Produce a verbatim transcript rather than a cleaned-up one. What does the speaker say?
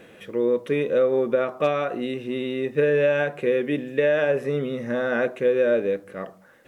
شروط أو بقائه فذاك باللازم هكذا ذكر